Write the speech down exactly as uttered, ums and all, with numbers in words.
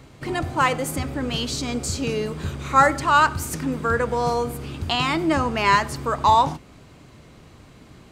You can apply this information to hardtops, convertibles, and nomads for all